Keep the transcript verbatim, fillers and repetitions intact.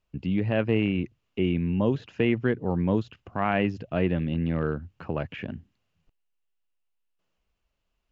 Do you have a a most favorite or most prized item in your collection?